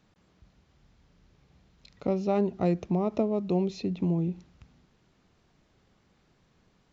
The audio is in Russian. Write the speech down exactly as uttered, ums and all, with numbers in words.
казань айтматова дом седьмой